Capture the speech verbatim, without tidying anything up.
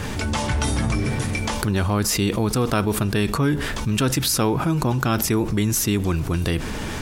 今日開始，澳洲大部分地區唔再接受香港駕照免試換本地